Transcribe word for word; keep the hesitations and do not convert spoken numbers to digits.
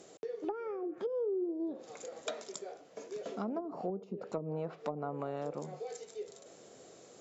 она хочет ко мне в панамеру